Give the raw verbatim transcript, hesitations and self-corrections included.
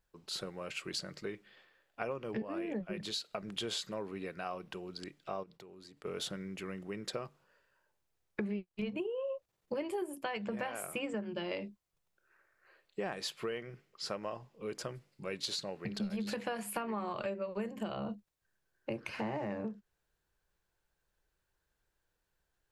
so much recently. I don't know why. Mm-hmm. I just I'm just not really an outdoorsy outdoorsy person during winter. Really? Winter's like the best Yeah. season though. Yeah, it's spring, summer, autumn, but it's just not winter. I You just prefer summer over winter? Okay.